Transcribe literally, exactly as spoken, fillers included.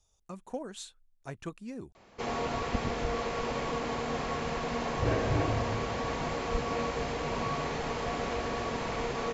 Of course, I took you.